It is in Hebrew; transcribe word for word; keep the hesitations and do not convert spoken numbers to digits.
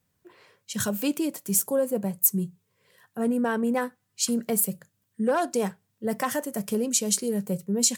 שחוויתי את התסכול הזה בעצמי. אבל אני מאמינה שאם עסק לא יודע לקחת את הכלים שיש לי לתת במשך